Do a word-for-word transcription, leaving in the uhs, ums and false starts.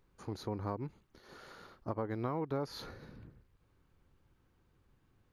Funktion haben. Aber genau das